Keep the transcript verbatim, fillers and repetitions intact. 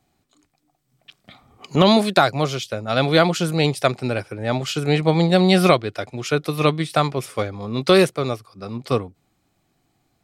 No mówi tak, możesz ten, ale mówi, ja muszę zmienić tamten refren, ja muszę zmienić, bo nie zrobię tak, muszę to zrobić tam po swojemu. No to jest pełna zgoda, no to rób.